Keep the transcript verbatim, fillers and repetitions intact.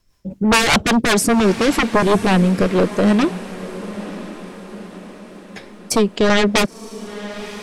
वो अपन पर्सन होते हैं फिर पूरी प्लानिंग कर लेते हैं ना। ठीक है, बस